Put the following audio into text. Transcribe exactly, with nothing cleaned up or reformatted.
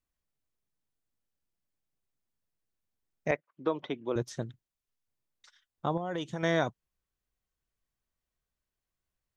একদম ঠিক বলেছেন। আমার এখানে